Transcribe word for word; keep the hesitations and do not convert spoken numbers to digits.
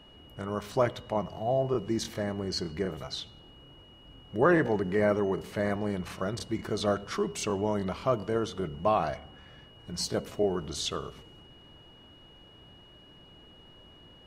and reflect upon all that these families have given us. We're able to gather with family and friends because our troops are willing to hug theirs goodbye and step forward to serve.